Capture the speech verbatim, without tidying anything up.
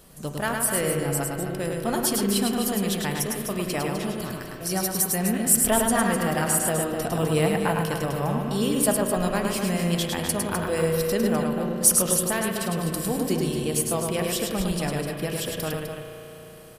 Do pracy, na zakupy ponad siedemdziesiąt procent mieszkańców powiedziało, że tak. W związku z tym sprawdzamy teraz tę teorię ankietową i zaproponowaliśmy mieszkańcom, aby w tym roku skorzystali w ciągu dwóch dni. Jest to pierwszy poniedziałek, pierwszy wtorek